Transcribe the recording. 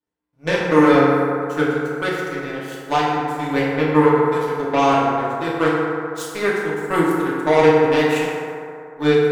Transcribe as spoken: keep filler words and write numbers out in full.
member of church Christian is likened to a member of a physical body. There's different spiritual truths that are taught in connection with